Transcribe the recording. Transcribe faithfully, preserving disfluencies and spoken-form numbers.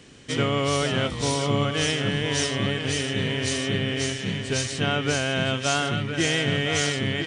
لوی خونینی چه شب غمگین